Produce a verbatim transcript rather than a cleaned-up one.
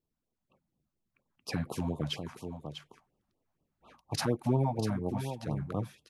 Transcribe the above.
잘 구워가지고 잘 구워가지고 어, 잘 구워먹으면 먹을 수 있지 않을까?